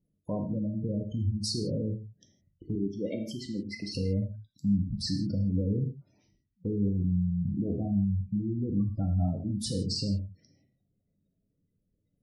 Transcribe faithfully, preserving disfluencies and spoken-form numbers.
om, hvordan det er, de håndterede på de her antisemitiske sager, som politiet der har lavet, øh, hvor der er medlemmer, der har udtalt sig